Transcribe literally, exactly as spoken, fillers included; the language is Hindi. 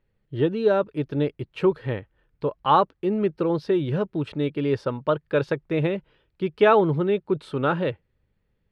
यदि आप इतने इच्छुक हैं, तो आप इन मित्रों से यह पूछने के लिए संपर्क कर सकते हैं कि क्या उन्होंने कुछ सुना है।